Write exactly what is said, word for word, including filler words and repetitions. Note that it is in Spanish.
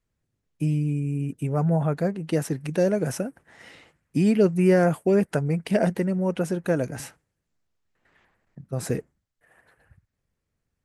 y, y vamos acá, que queda cerquita de la casa. Y los días jueves también queda- tenemos otra cerca de la casa. Entonces,